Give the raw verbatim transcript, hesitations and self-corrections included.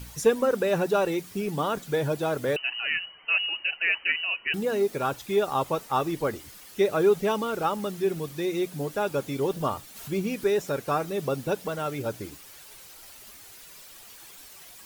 December બે હજાર એકથી માર્ચ બે હજાર બે અન્ય એક રાજકીય આફત આવી પડી કે અયોધ્યામાં રામ મંદિર મુદ્દે એક મોટા ગતિરોધમાં વિહિપે સરકારને બંધક બનાવી હતી.